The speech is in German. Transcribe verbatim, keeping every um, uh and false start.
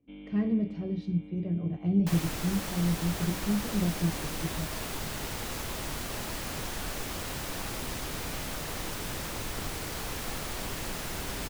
Keine metallischen Federn oder ähnliche Bestandteile sind für die Pumpe in der Flüssigkeit.